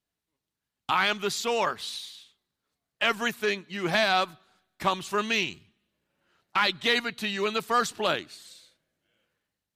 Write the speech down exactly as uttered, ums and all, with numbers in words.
I am the source. Everything you have comes from me. I gave it to you in the first place.